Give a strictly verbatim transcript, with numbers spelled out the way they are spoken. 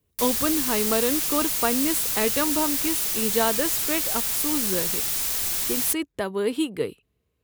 Open ہائیمرن کوٚر پننس atom bomb کس ایجادس پیٹھ افسوس ظٲہر ییٚلہ سۭتۍ تبٲہی گٔیہ۔